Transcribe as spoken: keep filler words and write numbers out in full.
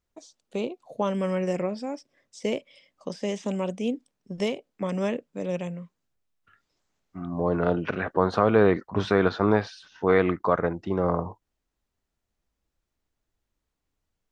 B. Juan Manuel de Rosas. C. José de San Martín. D. Manuel Belgrano. Bueno, el responsable del cruce de los Andes fue el correntino